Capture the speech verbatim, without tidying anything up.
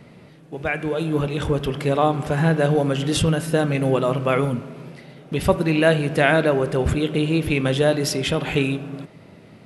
وبعد أيها الإخوة الكرام، فهذا هو مجلسنا الثامن والأربعون بفضل الله تعالى وتوفيقه في مجالس شرح